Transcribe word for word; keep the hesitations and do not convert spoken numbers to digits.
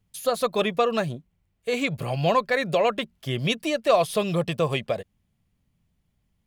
ବିଶ୍ୱାସ କରିପାରୁ ନାହିଁ ଏହି ଭ୍ରମଣକାରୀ ଦଳଟି କେମିତି ଏତେ ଅସଙ୍ଗଠିତ ହୋଇପାରେ!